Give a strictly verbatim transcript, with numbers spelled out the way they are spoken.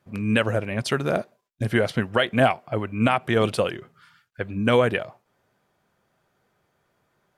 never had an answer to that. And if you ask me right now, I would not be able to tell you. I have no idea.